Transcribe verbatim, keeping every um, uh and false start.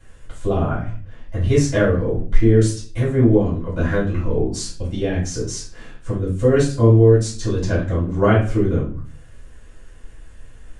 fly, and his arrow pierced every one of the handle holes of the axes, from the first onwards till it had gone right through them.